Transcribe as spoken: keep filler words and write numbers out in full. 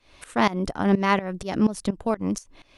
friend on a matter of the utmost importance,